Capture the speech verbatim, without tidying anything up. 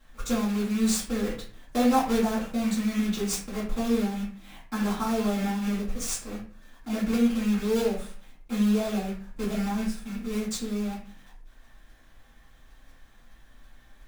put on with new spirit, though not without wanton images of Apollyon and the highwayman with a pistol, and a blinking dwarf in yellow with a knife from ear to ear,